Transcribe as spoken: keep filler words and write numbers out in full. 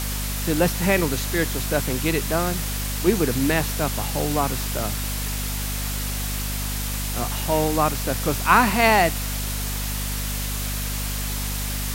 to let's handle the spiritual stuff and get it done, we would have messed up a whole lot of stuff. A whole lot of stuff. Because I had